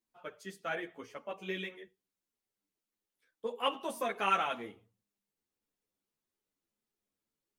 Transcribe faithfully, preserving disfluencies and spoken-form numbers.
पच्चीस तारीख को शपथ ले लेंगे। तो अब तो सरकार आ गई,